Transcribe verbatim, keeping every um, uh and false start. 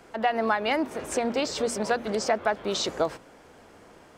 На данный момент семь тысяч восемьсот пятьдесят подписчиков.